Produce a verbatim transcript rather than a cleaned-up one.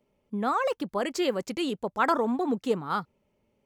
நாளைக்கு பரீட்சைய வச்சுட்டு இப்ப படம் ரொம்ப முக்கியமா?